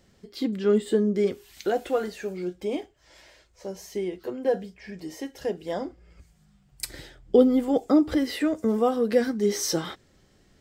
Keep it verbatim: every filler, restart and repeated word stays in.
Type Joy Sunday, la toile est surjetée. Ça c'est comme d'habitude et c'est très bien. Au niveau impression, on va regarder ça.